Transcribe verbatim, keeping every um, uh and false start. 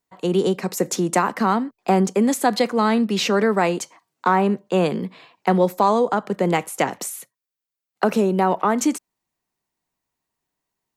eighty-eight cups of tea dot com, and in the subject line, be sure to write, I'm in, and we'll follow up with the next steps. Okay, now on to